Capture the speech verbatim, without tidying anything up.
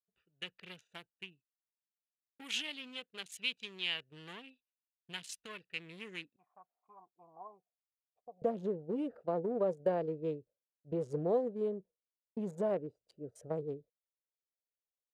до красоты. Ужели нет на свете ни одной настолько милой и совсем иной, чтоб даже вы хвалу воздали ей безмолвием и завистью своей?